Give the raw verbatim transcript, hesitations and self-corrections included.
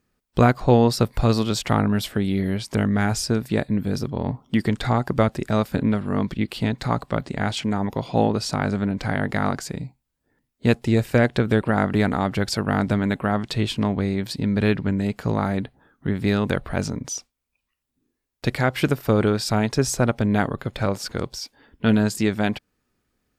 Black holes have puzzled astronomers for years. They're massive yet invisible. You can talk about the elephant in the room, but you can't talk about the astronomical hole the size of an entire galaxy. Yet the effect of their gravity on objects around them and the gravitational waves emitted when they collide reveal their presence. To capture the photos, scientists set up a network of telescopes, known as the Event